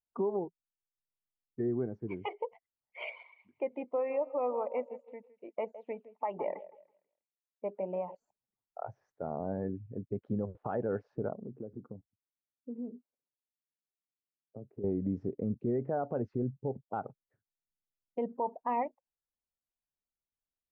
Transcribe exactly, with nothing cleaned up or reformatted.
¿Cómo? Sí, buena serie. ¿Qué tipo de videojuego es Street, Fi- Street Fighter? De peleas. Ah, está el, el Tekken Fighters, será muy clásico. Ujú. Ok, dice, ¿en qué década apareció el pop art? El pop art,